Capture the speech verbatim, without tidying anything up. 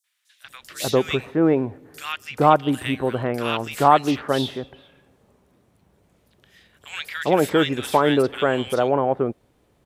about pursuing godly people to hang around, godly friendships. I want to encourage you to find those friends, but I want to also